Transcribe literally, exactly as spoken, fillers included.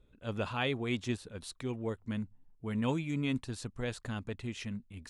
of the high wages of skilled workmen, where no union to suppress competition exists.